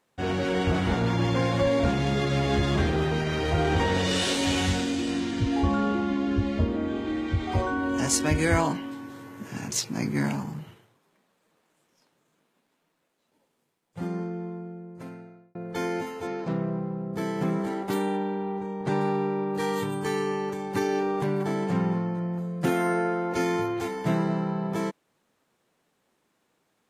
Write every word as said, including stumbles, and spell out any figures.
That's my girl. That's my girl.